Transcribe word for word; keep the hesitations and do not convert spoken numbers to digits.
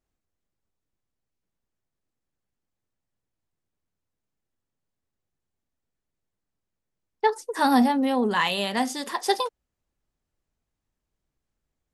萧敬腾好像没有来耶，但是他萧敬